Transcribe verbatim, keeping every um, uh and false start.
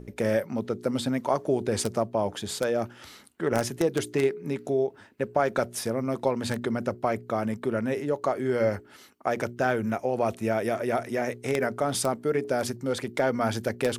mutta tämmöisissä niin kuin akuuteissa tapauksissa ja kyllähän se tietysti niin kuin ne paikat, siellä on noin kolmekymmentä paikkaa, niin kyllä ne joka yö aika täynnä ovat ja, ja, ja, ja heidän kanssaan pyritään sitten myöskin käymään sitä